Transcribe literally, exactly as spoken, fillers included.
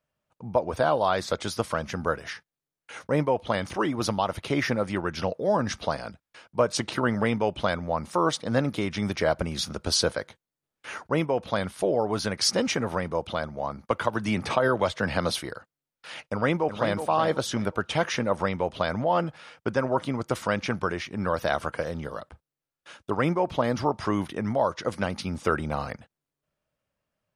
but with allies such as the French and British. Rainbow Plan three was a modification of the original Orange Plan, but securing Rainbow Plan one first and then engaging the Japanese in the Pacific. Rainbow Plan four was an extension of Rainbow Plan one, but covered the entire Western Hemisphere. And Rainbow and Plan Rainbow five Plan assumed the protection of Rainbow Plan one, but then working with the French and British in North Africa and Europe. The Rainbow Plans were approved in March of nineteen thirty-nine.